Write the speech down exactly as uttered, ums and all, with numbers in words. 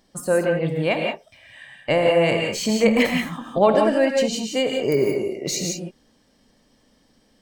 söylenir diye. Ee, şimdi orada da böyle çeşitli e, şey,